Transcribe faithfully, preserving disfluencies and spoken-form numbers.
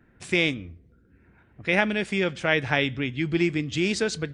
thing. Okay, how many of you have tried hybrid? You believe in Jesus, but